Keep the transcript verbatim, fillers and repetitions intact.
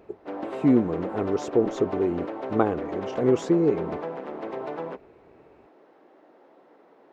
human and responsibly managed, and you're seeing